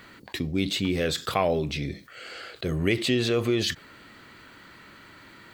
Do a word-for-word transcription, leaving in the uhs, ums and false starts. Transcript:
to which he has called you, the riches of his